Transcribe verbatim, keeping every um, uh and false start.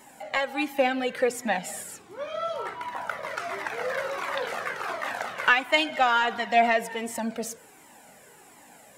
Every family Christmas. I thank God that there has been some perspective